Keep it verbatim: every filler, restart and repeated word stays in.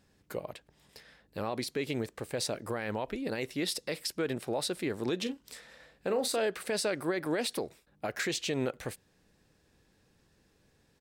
God. Now, I'll be speaking with Professor Graham Oppy, an atheist, expert in philosophy of religion, and also Professor Greg Restall, a Christian professor.